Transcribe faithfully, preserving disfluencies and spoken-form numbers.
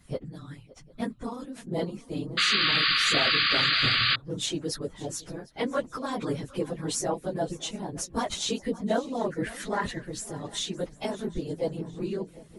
at night and thought of many things she might have said and done better when she was with Hesper, and would gladly have given herself another chance, but she could no longer flatter herself she would ever be of any real